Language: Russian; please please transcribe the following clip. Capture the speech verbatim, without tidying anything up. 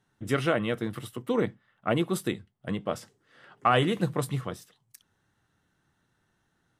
держания этой инфраструктуры, они кусты, они пас. А элитных просто не хватит.